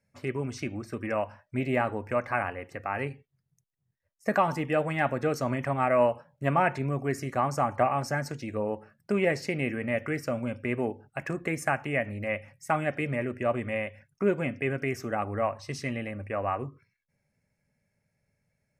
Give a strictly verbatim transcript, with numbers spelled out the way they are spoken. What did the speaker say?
ဖြေဖို့မရှိဘူးဆိုပြီးတော့မီဒီယာကိုပြောထားတာလည်းဖြစ်ပါတယ်။စစ်ကောင်စီပြောခွင့်ရဗိုလ်ချုပ်ဇော်မင်းထွန်းကတော့မြန်မာဒီမိုကရေစီခေါင်းဆောင်ဒေါက်အောင်ဆန်းစုကြည်ကိုသူ့ရဲ့ရှေ့နေတွေနဲ့တွေ့ဆုံခွင့်ပေးဖို့အထူးကိစ္စတရက်အနေနဲ့ဆောင်ရွက်ပေးမယ်လို့ပြောပေမဲ့တွေ့ခွင့်ပေးမပေးဆိုတာကိုတော့ရှင်းရှင်းလင်းလင်းမပြောပါဘူး